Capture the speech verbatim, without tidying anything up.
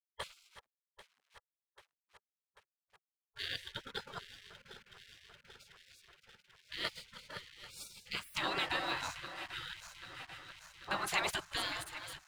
오늘도 너무 재밌었다.